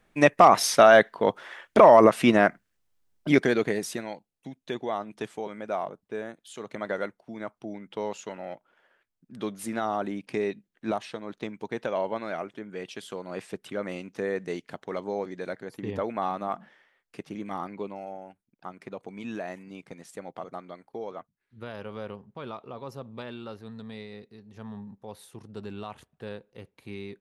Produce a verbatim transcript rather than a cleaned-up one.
ne passa, ecco, però alla fine io credo che siano tutte quante forme d'arte, solo che magari alcune appunto sono dozzinali che lasciano il tempo che trovano e altre invece sono effettivamente dei capolavori della creatività Sì. umana che ti rimangono anche dopo millenni che ne stiamo parlando ancora. Vero, vero. Poi la, la cosa bella, secondo me, eh, diciamo un po' assurda dell'arte è che